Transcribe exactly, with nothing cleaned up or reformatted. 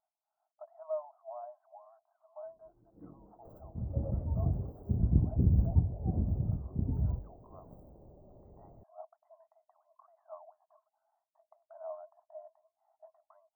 But Hillel's wise words remind us that true fulfillment is not spiritual growth. Today is an opportunity to increase our wisdom, to deepen our understanding, and to bring